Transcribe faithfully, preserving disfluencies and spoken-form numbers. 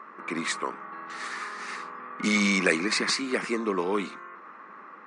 Cristo. Y la Iglesia sigue haciéndolo hoy.